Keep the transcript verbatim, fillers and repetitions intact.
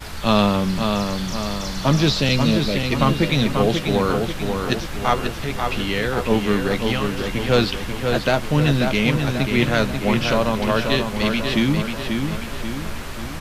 Um, um, I'm just saying I'm that just like, saying if I'm picking a goal scorer, it's, I would pick Pierre over Region because at that point in the game, I think we had had one shot on target, maybe two.